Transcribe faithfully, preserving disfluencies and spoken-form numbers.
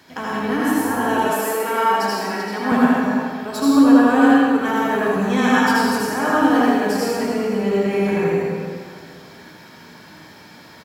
amenaza de la muerte, razón por la cual una comunidad ha solicitado la liberación de